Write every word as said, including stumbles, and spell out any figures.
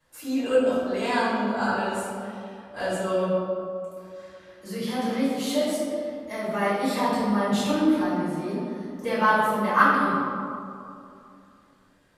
viel und noch lernen und alles. Also, also ich hatte richtig Schiss, äh, weil ich hatte meinen Stundenplan gesehen, der war von der anderen